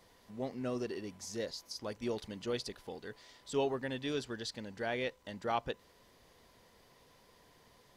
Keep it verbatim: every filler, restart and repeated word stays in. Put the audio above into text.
won't know that it exists, like the Ultimate Joystick folder. So what we're going to do is we're just going to drag it and drop it